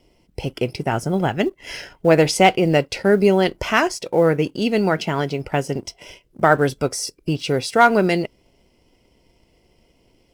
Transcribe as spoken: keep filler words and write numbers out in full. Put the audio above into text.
pick in two thousand eleven, whether set in the turbulent past or the even more challenging present. Barbara's books feature strong women